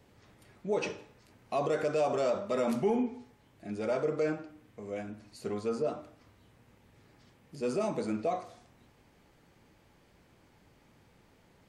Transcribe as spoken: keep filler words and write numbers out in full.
Watch it. Abracadabra, baram-boom, and the rubber band went through the thumb. The thumb is intact.